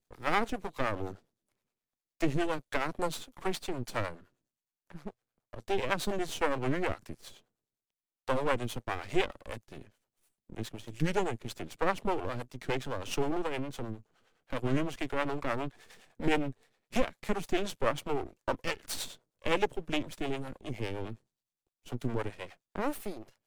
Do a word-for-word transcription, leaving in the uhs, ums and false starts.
radioprogrammet, det hedder Gartners Christian Time. Og det er sådan lidt Søren Ryge-agtigt. Dog er det så bare her, at hvad skal man sige, lytterne kan stille spørgsmål, og at de kører ikke så meget solo derinde, som hr. Ryge måske gør nogle gange. Men her kan du stille spørgsmål om alt. Alle problemstillinger i haven, som du måtte have. Det er fint.